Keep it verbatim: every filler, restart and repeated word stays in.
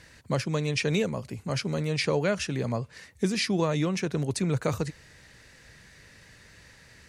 משהו מעניין שאני אמרתי, משהו מעניין שהאורח שלי אמר, איזשהו רעיון שאתם רוצים לקחת